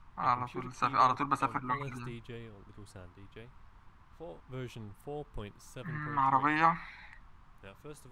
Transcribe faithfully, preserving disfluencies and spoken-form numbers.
على طول بسافر على طول بسافر دي جي او لوسان دي جي for version four point seven point three. عربية.